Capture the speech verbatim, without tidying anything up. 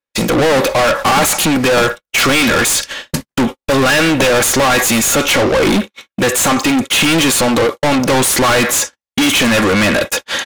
in the world are asking their trainers to plan their slides in such a way that something changes on the on those slides each and every minute.